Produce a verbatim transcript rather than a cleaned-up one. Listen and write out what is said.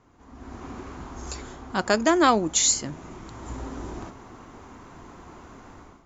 а когда научишься